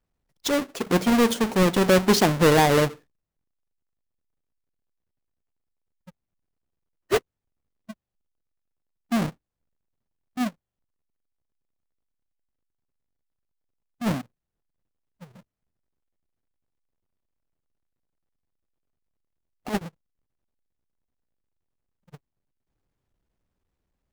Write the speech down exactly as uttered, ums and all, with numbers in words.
就我听得出国就都不想回来了。嗯嗯嗯嗯